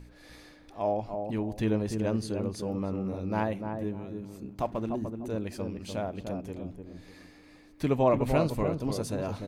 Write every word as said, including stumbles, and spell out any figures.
Ja, ja, jo, till en viss gräns är det väl så, men nej, det tappade lite liksom kärleken till till att vara på Friends förut, det måste jag säga.